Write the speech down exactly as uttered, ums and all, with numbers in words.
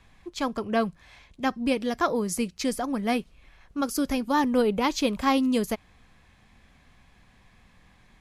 trong cộng đồng, đặc biệt là các ổ dịch chưa rõ nguồn lây. Mặc dù thành phố Hà Nội đã triển khai nhiều giải